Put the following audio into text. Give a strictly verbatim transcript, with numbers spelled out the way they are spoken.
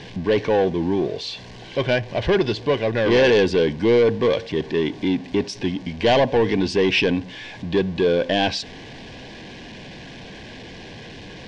break all the rules. Okay, I've heard of this book. I've never read it. It is a good book. It, it it's the Gallup organization did uh, ask